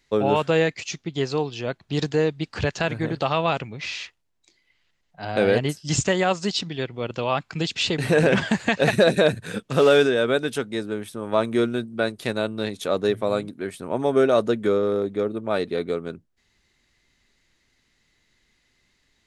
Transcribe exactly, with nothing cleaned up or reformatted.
O Olabilir. adaya küçük bir gezi olacak. Bir de bir krater gölü Aha. daha varmış. Ee, yani Evet. listeye yazdığı için biliyorum bu arada. O hakkında hiçbir şey bilmiyorum. Olabilir ya. Ben de çok gezmemiştim. Van Gölü'nün ben kenarına hiç Hı adayı falan hı. gitmemiştim. Ama böyle ada gö gördüm mü? Hayır ya, görmedim.